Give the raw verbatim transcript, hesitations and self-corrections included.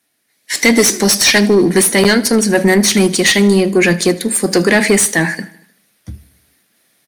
Wtedy spostrzegł wystającą z wewnętrznej kieszeni jego żakietu fotografię Stachy.